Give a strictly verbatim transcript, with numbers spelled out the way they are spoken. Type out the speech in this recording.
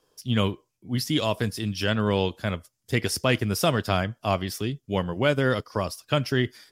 you know, we see offense in general kind of take a spike in the summertime, obviously warmer weather across the country.